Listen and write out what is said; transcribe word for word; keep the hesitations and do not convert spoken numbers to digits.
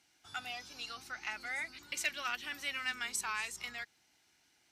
American Eagle forever, except a lot of times they don't have my size and they're